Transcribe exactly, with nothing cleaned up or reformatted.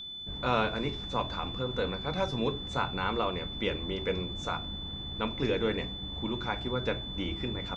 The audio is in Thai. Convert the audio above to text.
เอ่ออันนี้สอบถามเพิ่มเติมนะครับถ้าสมมุติสระน้ำเราเนี่ยเปลี่ยนมีเป็นสระน้ำเกลือด้วยเนี่ยคุณลูกค้าคิดว่าจะดีขึ้นไหมครับ